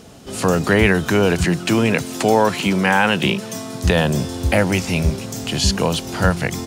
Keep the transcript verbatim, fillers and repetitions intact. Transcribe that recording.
For a greater good, if you're doing it for humanity, then everything just goes perfect.